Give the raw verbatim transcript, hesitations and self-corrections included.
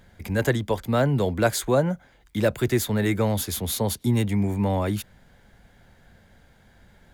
Avec Nathalie Portman, dans Black Swan, il a prêté son élégance et son sens inné du mouvement à Yves.